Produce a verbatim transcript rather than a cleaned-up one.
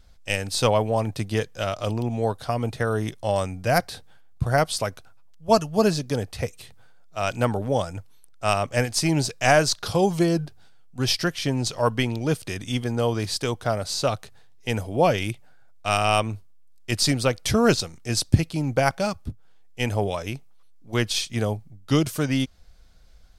And so I wanted to get uh, a little more commentary on that, perhaps like what what is it going to take, uh, number one. Um, and it seems as COVID restrictions are being lifted, even though they still kind of suck in Hawaii, um, it seems like tourism is picking back up in Hawaii, which, you know, good for the